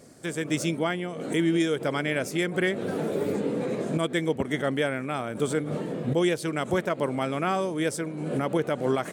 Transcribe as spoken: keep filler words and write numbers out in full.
sesenta y cinco años, he vivido de esta manera siempre, no tengo por qué cambiar en nada. Entonces voy a hacer una apuesta por Maldonado, voy a hacer una apuesta por la